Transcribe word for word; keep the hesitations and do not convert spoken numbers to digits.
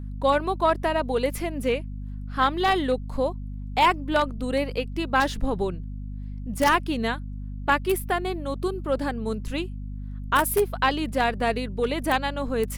কর্মকর্তারা বলেছেন যে হামলার লক্ষ্য এক ব্লক দূরের একটি বাসভবন, যা কিনা পাকিস্তানের নতুন প্রধানমন্ত্রী আসিফ আলি জারদারির বলে জানানো হয়েছে।